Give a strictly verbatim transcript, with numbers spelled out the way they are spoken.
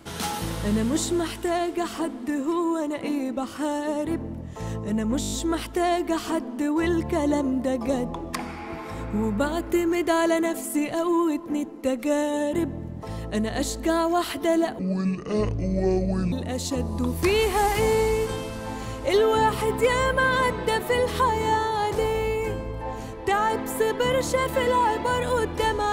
أنا مش محتاجة حد، هو أنا إيه بحارب؟ أنا مش محتاجة حد والكلام ده جد، وبعتمد على نفسي قوتني التجارب. أنا أشجع واحدة لأ والأقوى والأشد، وفيها إيه؟ الواحد ياما عدى في الحياة عليه، تعب صبر شاف العبر قدام